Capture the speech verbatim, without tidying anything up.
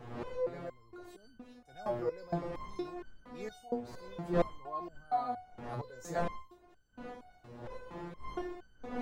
Tenemos problemas en el niños y eso sí lo vamos a, a potenciar.